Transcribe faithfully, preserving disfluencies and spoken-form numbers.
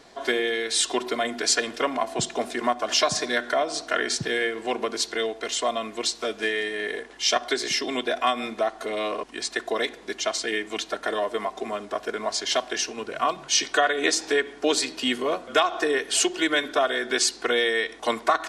Pe scurt înainte să intrăm, a fost confirmat al șaselea caz, care este vorba despre o persoană în vârstă de șaptezeci și unu de ani, dacă este corect, deci asta e vârsta care o avem acum în datele noastre, șaptezeci și unu de ani, și care este pozitivă. Date suplimentare despre contacte